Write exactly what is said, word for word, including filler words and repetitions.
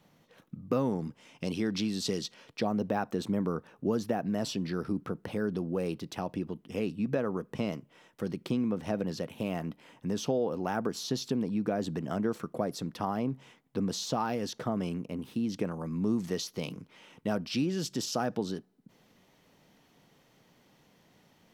Boom. And here Jesus says, John the Baptist, remember, was that messenger who prepared the way to tell people, hey, you better repent, for the kingdom of heaven is at hand. And this whole elaborate system that you guys have been under for quite some time, the Messiah is coming, and he's going to remove this thing. Now, Jesus' disciples